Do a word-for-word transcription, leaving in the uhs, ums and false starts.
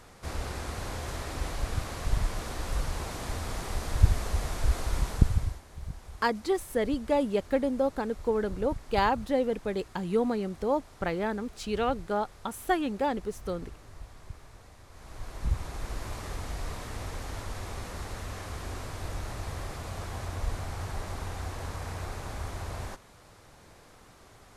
Address సరిగ్గా ఎక్కడుందో కనుక్కోవడంలో cab driver పడే అయోమయంతో ప్రయాణం చిరాగ్గా, అసహ్యంగా అనిపిస్తోంది.